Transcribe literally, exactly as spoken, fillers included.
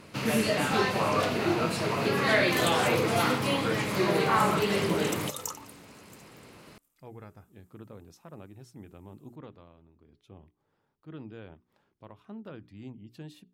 억울하다. 예, 그러다가 이제 살아나긴 했습니다만 억울하다는 거였죠. 그런데 바로 한 달 뒤인 이천십팔